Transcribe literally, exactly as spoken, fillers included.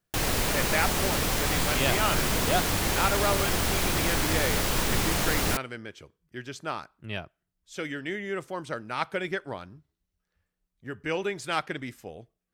At that point, I mean, let's yeah. be honest. Yeah. Not a relevant team in the N B A if you trade Donovan Mitchell. You're just not. Yeah. So your new uniforms are not going to get run. Your building's not going to be full.